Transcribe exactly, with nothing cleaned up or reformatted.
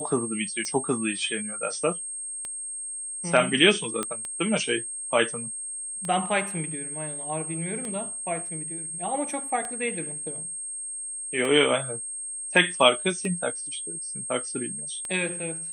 hızlı bitiyor. Çok hızlı işleniyor dersler. Sen Hı. biliyorsun zaten değil mi şey Python'ı? Ben Python biliyorum aynen. R bilmiyorum da Python biliyorum. Ya ama çok farklı değildir muhtemelen. Yok yok aynen. Tek farkı sintaks işte. Sintaksı bilmiyorsun. Evet evet.